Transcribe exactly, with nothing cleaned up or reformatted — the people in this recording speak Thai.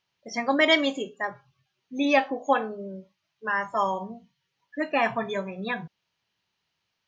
แต่ฉันก็ไม่ได้มีสิทธิ์จะเรียกทุกคนมาซ้อมเพื่อแกคนเดียวไงเนี่ย